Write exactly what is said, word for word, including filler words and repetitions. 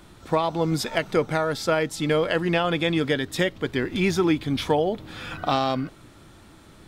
Problems, ectoparasites, you know, every now and again you'll get a tick, but they're easily controlled. Um,